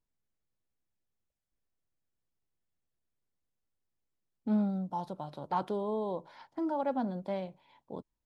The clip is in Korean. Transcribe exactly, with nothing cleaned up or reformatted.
음, 맞아, 맞아. 나도 생각을 해봤는데, 뭐